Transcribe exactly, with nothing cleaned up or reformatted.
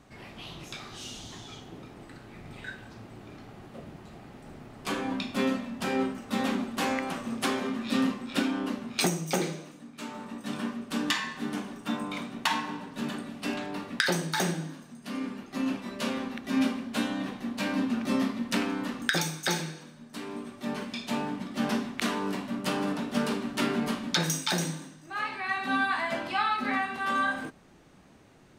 My grandma and your grandma.